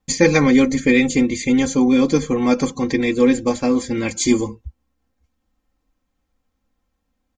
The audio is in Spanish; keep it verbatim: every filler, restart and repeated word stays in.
Esta es la mayor diferencia en diseño sobre otros formatos contenedores basados en archivo.